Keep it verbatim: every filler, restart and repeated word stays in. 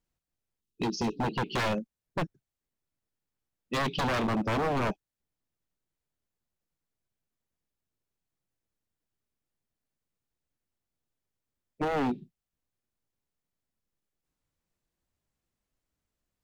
इस इसमें क्या क्या है, एक ही बार बनता है ना यार। हम्म